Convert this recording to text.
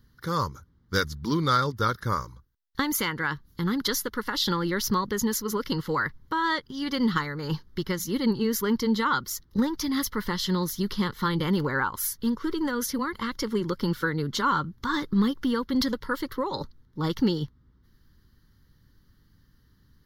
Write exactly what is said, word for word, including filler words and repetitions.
com. That's Blue Nile dot com. I'm Sandra, and I'm just the professional your small business was looking for. But you didn't hire me because you didn't use LinkedIn Jobs. LinkedIn has professionals you can't find anywhere else, including those who aren't actively looking for a new job, but might be open to the perfect role, like me.